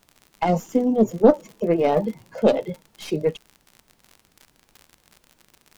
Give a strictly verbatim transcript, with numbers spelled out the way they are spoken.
As soon as Whoop-Thread could, she returned.